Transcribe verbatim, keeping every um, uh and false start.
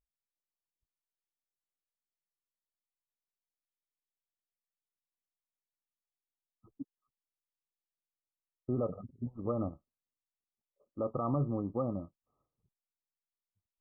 Sí, la trama es muy buena. La trama es muy buena.